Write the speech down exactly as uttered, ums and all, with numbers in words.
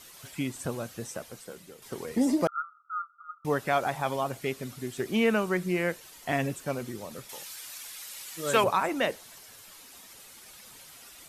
refuse to let this episode go to waste. But work out. I have a lot of faith in producer Ian over here, and it's going to be wonderful. Right. So I met